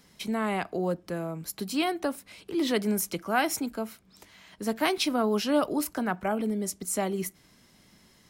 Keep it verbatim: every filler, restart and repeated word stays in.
начиная от студентов или же одиннадцатиклассников, заканчивая уже узконаправленными специалистами.